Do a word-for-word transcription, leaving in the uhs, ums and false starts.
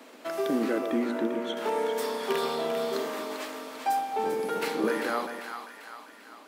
Then you got these dudes laid out.